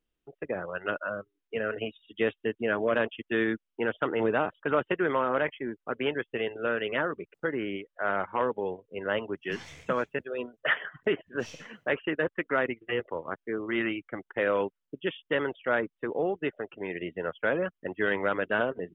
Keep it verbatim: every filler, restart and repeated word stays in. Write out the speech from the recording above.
months ago, and um, you know, and he suggested, you know, why don't you do, you know, something with us? Because I said to him, I would actually, I'd be interested in learning Arabic. Pretty uh, horrible in languages. So I said to him, actually, that's a great example. I feel really compelled to just demonstrate to all different communities in Australia. And during Ramadan, there's